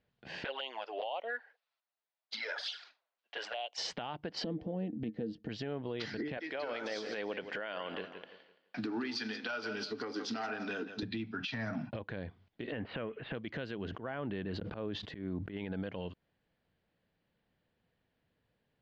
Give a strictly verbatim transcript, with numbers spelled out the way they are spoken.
filling with water? Yes. Does that stop at some point? Because presumably if it kept it, it going, they, they would have drowned. The reason it doesn't is because it's not in the, the deeper channel. Okay. And so, so because it was grounded as opposed to being in the middle of